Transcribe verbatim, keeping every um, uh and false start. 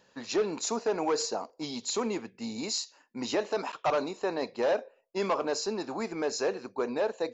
Lǧal nettu-ta n wassa i yettun ibeddi-is mgal tameḥqranit anagar imeɣnasen d wid mazal deg wannar